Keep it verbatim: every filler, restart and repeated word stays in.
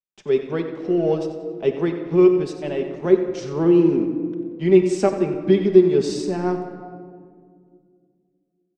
to a great cause, a great purpose, and a great dream. You need something bigger than yourself.